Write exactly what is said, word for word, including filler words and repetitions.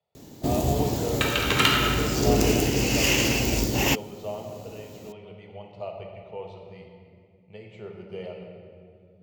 Uh, what was the, the topic that Bill was on today? It's really going to be one topic because of the nature of the day.